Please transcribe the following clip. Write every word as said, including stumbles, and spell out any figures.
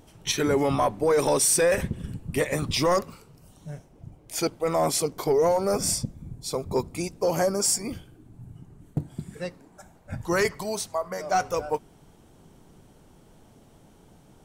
Chilling with my boy Jose, getting drunk, sipping on some Coronas, some Coquito Hennessy. Great Goose, my man got the